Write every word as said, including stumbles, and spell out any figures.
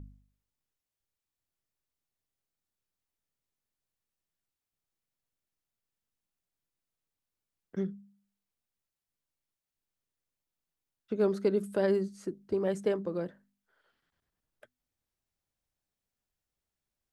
Digamos que ele faz, tem mais tempo agora.